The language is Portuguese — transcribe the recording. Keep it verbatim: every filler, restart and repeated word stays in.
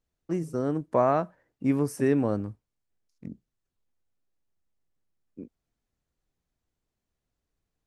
Analisando, pá. E você, mano?